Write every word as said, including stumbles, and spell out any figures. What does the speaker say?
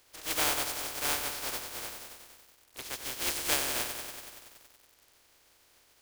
kiválasztott drága szarokról, és aki hisz benne,